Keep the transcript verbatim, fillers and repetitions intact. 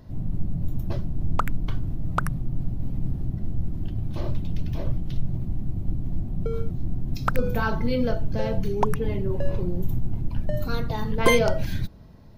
तो dark green लगता है बोल रहे लोग तो हाँ डार्क